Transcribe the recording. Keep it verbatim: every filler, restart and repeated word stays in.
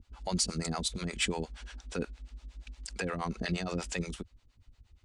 on something else to make sure that there aren't any other things